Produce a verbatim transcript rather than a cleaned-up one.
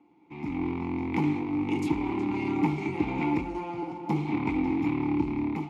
It's one way or the other.